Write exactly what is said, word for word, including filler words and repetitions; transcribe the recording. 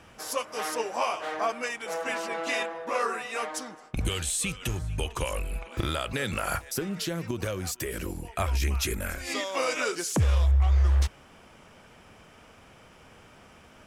Sucker so hot, I made his vision get blurry. I'm too. Gărsito Bocon, la Nena, Santiago del Estero, Argentina.